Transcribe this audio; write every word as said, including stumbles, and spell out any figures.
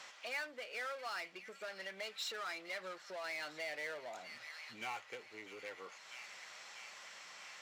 And the airline, because I'm going to make sure I never fly on that airline. Not that we would ever